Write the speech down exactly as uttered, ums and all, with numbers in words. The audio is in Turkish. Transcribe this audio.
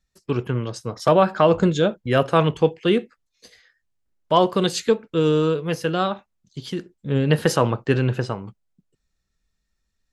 rutinin aslında. Sabah kalkınca yatağını toplayıp balkona çıkıp e, mesela iki e, nefes almak, derin nefes almak.